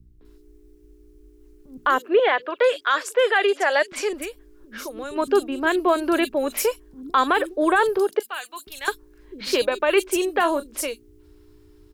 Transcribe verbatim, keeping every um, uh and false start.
আপনি এতটাই আস্তে গাড়ি চালাচ্ছেন যে সময় মতো বিমানবন্দরে পৌঁছে আমার উড়ান ধরতে পারবো কিনা সে ব্যাপারে চিন্তা হচ্ছে।